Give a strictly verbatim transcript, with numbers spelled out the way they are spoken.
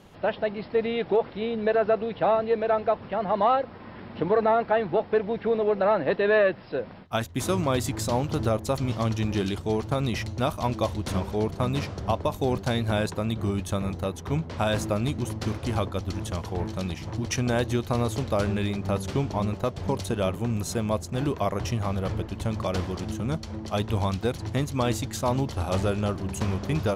Տաշտագիստերի կողքին մեր ազատության եւ մեր անկախության համար չմոռանանք այն ողբերգությունը, որ նրան հետևեց։ Այսպիսով մայիսի քսանութը դարձավ մի անջնջելի խորհրդանիշ, նախ անկախության խորհրդանիշ, ապա խորհրդային Հայաստանի գոյության ընթացքում Հայաստանի ու Սփյուռքի հակադրության խորհրդանիշ։ Ու չնայած յոթանասուն տարիների ընթացքում անընդհատ փորձ էր արվում նսեմացնելու առաջին հանրապետության կարևորությունը, այդուհանդերձ հենց մայիսի քսանութը հազար ինը հարյուր ութսունութին